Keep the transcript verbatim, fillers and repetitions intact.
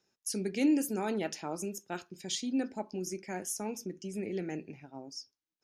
Zum Beginn des neuen Jahrtausends brachten verschiedene Popmusiker Songs mit diesen Elementen heraus.